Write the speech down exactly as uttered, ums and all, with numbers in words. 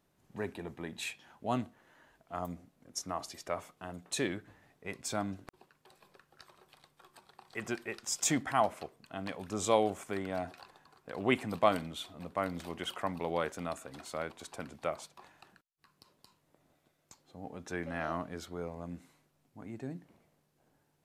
regular bleach. One, um, it's nasty stuff, and two, it, um, it, it's too powerful, and it'll dissolve the, uh, it'll weaken the bones, and the bones will just crumble away to nothing, so just turn to dust. So what we'll do now is we'll, um, what are you doing?